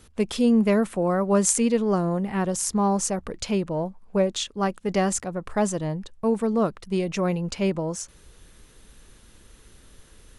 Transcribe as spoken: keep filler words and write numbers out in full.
The king therefore was seated alone at a small separate table, which, like the desk of a president, overlooked the adjoining tables.